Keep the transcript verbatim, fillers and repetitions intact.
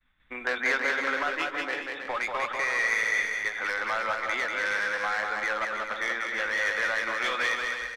Dels dies més emblemàtics i més històrics que, que celebrem a les vaqueries. El demà és el dia de la presentació i el dia de, de la il·lusió de,